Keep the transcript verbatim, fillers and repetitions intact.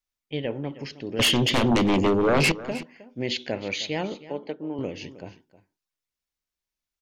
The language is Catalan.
Era una postura essencialment ideològica més que racial o tecnològica.